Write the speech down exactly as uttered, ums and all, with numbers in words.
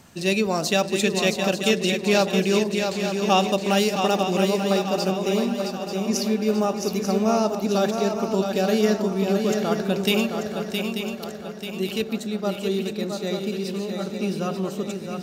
जाएगी, वहाँ से आप उसे चेक करके देख के आप वीडियो आप अपना ही अपना पूरा ही अप्लाई कर सकते हैं। इस वीडियो में आपको दिखाऊंगा आपकी लास्ट ईयर कट ऑफ क्या रही है। तो वीडियो को स्टार्ट करते हैं करते हैं देखिए पिछली बार तो ये वैकेंसी आई थी जिसमें अड़तीस हजार नौ सौ